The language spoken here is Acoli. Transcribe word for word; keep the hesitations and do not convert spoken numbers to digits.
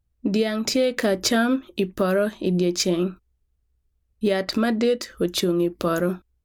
Dyang tye ka cam i poto i dye ceng. Yat madit ocung i poto.